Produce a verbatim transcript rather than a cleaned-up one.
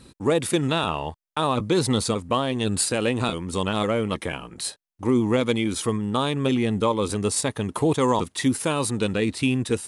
Redfin Now, our business of buying and selling homes on our own account, grew revenues from nine million dollars in the second quarter of two thousand eighteen to